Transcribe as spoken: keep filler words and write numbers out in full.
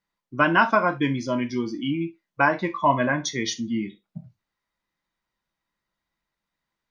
و نه فقط به میزان جزئی بلکه کاملا چشمگیر.